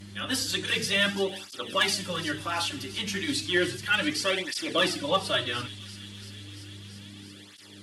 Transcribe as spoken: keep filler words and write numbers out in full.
Now this is a good example of the bicycle in your classroom to introduce gears. It's kind of exciting to see a bicycle upside down.